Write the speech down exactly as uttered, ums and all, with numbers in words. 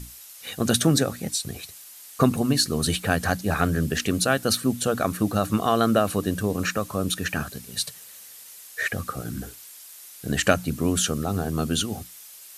Und das tun sie auch jetzt nicht. Kompromisslosigkeit hat ihr Handeln bestimmt, seit das Flugzeug am Flughafen Arlanda vor den Toren Stockholms gestartet ist. Stockholm. Eine Stadt, die Bruce schon lange einmal besuchen